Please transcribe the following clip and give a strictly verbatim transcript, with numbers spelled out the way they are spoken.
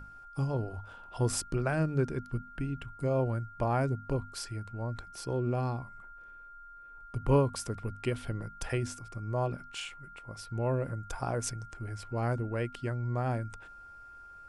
Oh, how splendid it would be to go and buy the books he had wanted so long. The books that would give him a taste of the knowledge which was more enticing to his wide-awake young mind